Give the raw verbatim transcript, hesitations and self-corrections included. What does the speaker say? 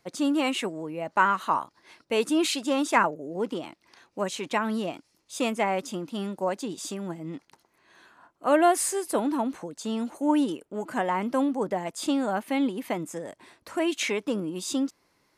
今天是五月八号，北京时间下午五点，我是张燕。现在请听国际新闻。俄罗斯总统普京呼吁乌克兰东部的亲俄分离分子推迟定于星